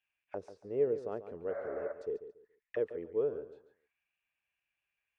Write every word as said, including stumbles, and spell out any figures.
As near as I can recollect it, every word.